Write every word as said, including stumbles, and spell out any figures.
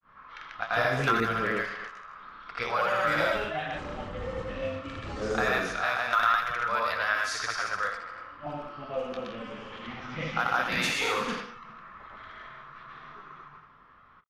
I have a feeling over here. Okay, what are we at? I have, I have nine hundred wood and I have six hundred brick. I have a shield.